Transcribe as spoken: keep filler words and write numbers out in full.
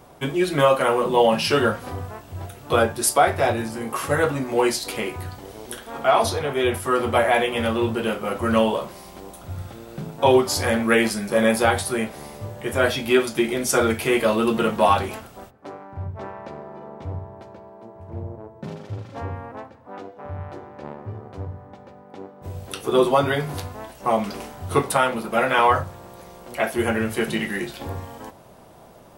Didn't use milk and I went low on sugar, but despite that, it is an incredibly moist cake. I also innovated further by adding in a little bit of uh, granola, oats and raisins, and it's actually it actually gives the inside of the cake a little bit of body. For those wondering, um, cook time was about an hour at three hundred fifty degrees.